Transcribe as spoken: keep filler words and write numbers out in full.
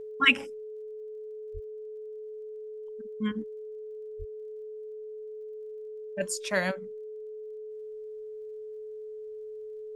Like, mhm, that's true.